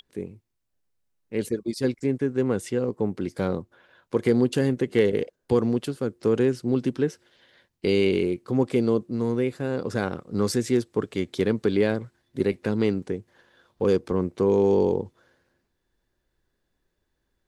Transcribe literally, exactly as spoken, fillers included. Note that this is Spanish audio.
Sí. El servicio al cliente es demasiado complicado, porque hay mucha gente que por muchos factores múltiples, eh, como que no, no deja, o sea, no sé si es porque quieren pelear directamente o de pronto